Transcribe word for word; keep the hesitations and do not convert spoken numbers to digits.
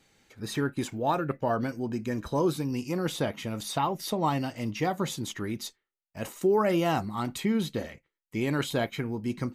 The Syracuse Water Department will begin closing the intersection of South Salina and Jefferson Streets at four a m on Tuesday. The intersection will be completely